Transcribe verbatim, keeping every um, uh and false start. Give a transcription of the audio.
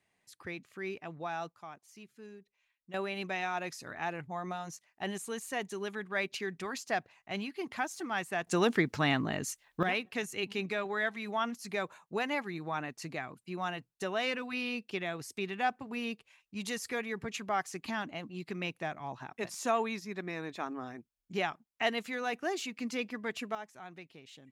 It's crate-free and wild-caught seafood, no antibiotics or added hormones. And as Liz said, delivered right to your doorstep. And you can customize that delivery plan, Liz, right? Because it can go wherever you want it to go, whenever you want it to go. If you want to delay it a week, you know, speed it up a week, you just go to your ButcherBox account and you can make that all happen. It's so easy to manage online. Yeah. And if you're like Liz, you can take your ButcherBox on vacation.